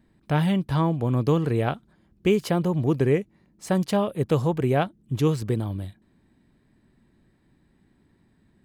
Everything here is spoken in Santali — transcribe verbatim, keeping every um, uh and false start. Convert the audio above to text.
ᱛᱟᱦᱮᱸᱱ ᱴᱷᱟᱣ ᱵᱚᱱᱚᱫᱚᱞ ᱨᱮᱭᱟᱜ ᱯᱮ ᱪᱟᱸᱫᱳ ᱢᱩᱫᱽᱨᱮ ᱥᱟᱧᱪᱟᱣ ᱮᱛᱚᱦᱚᱵ ᱨᱮᱭᱟᱜ ᱡᱚᱥ ᱵᱮᱱᱟᱣ ᱢᱮ ᱾